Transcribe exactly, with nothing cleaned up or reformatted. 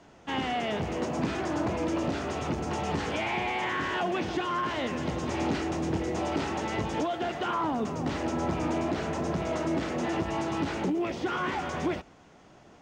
Yeah, I wish I was a dog. Wish I wish